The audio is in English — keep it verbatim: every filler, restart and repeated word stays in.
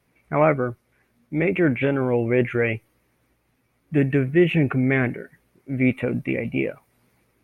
However, Major General Ridgway, the division commander, vetoed the idea.